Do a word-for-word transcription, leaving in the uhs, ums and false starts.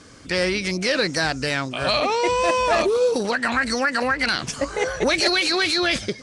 Yeah, you can get a goddamn girl. Oh! Wicking, wicking, wicking, wicking up. Wicking, wicking, wicking, wicking.